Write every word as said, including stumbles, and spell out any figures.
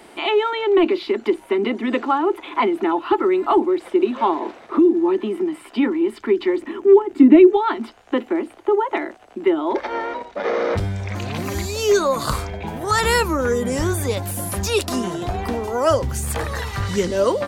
alien megaship descended through the clouds and is now hovering over City Hall. Who are these mysterious creatures? What do they want? But first, the weather. Bill? Ugh, whatever it is, it's sticky and gross. You know,